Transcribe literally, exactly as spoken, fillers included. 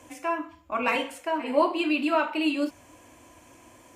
इसका और लाइक्स का। आई होप ये वीडियो आपके लिए यूज